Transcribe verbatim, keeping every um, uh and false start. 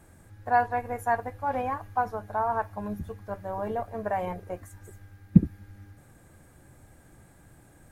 Tras regresar de Corea, pasó a trabajar como instructor de vuelo en Bryan, Texas.